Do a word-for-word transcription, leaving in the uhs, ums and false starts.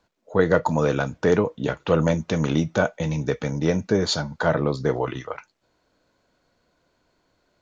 Juega como delantero y actualmente milita en Independiente de San Carlos de Bolívar.